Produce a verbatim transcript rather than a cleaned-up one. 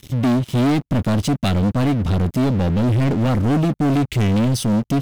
D ही एक प्रकारची पारंपरिक भारतीय बॉबल हेड वा रोली पोली खेळणी असून ती